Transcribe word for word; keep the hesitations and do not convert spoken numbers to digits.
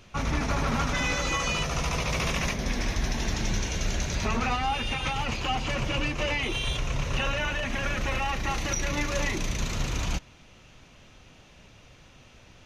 सम्राट सकाळ सहासष्ट चोवीस परी कल्याण सम्राट सहासष्ट चोवीस परी